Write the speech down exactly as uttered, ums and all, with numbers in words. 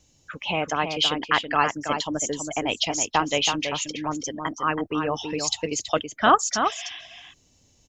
care dietitian at Guy's and Saint Thomas's N H S Foundation Trust in London, and I will be your host for this podcast.